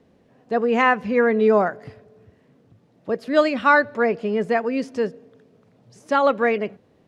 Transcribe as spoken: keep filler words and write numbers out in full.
that we have here in New York. What's really heartbreaking is that we used to celebrate